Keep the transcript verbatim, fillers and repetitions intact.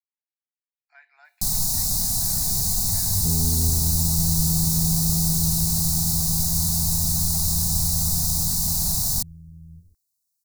I'd like to